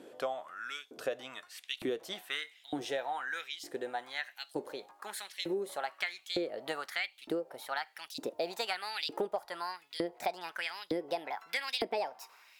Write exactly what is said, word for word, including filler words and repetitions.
dans le trading spéculatif et en gérant le risque de manière appropriée. Concentrez-vous sur la qualité de vos trades plutôt que sur la quantité. Évitez également les comportements de trading incohérent de gamblers. Demandez le payout.